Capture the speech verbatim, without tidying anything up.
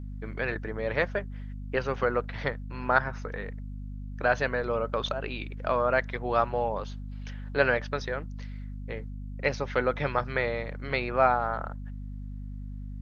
en el primer jefe, y eso fue lo que más eh, gracia me logró causar. Y ahora que jugamos la nueva expansión, eh, eso fue lo que más me, me iba